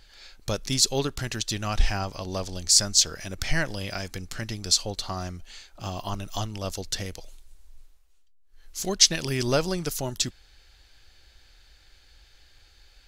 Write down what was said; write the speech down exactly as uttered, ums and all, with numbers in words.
But these older printers do not have a leveling sensor, and apparently I've been printing this whole time uh, on an unleveled table. Fortunately, leveling the Form two